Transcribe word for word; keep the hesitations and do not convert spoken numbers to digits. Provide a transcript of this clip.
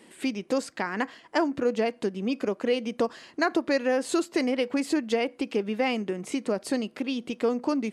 Fidi Toscana è un progetto di microcredito nato per sostenere quei soggetti che, vivendo in situazioni critiche o in condizioni